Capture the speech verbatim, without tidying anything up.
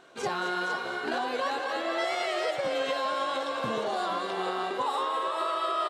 trả lời đất lý thiên thường võ.